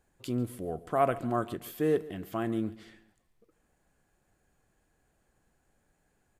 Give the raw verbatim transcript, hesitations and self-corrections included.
looking for product market fit and finding